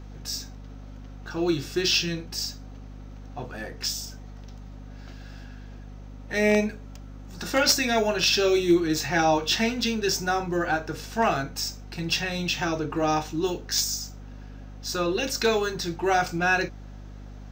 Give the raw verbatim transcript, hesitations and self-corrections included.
coefficient of x. And the first thing I want to show you is how changing this number at the front can change how the graph looks. So let's go into Graphmatic.